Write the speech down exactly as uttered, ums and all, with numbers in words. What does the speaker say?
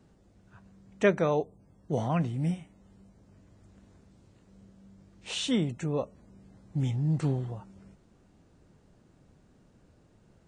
这个网里面系着明珠啊，